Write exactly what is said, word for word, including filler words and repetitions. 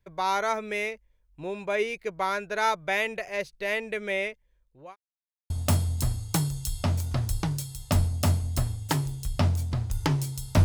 बारहमे मुम्बइक बान्द्रा बैंडस्टैंडमे वा